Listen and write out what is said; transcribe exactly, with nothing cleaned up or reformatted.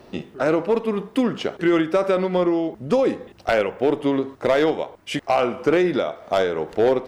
Aeroportul Tulcea. Prioritatea numărul doi, aeroportul Craiova. Și al treilea aeroport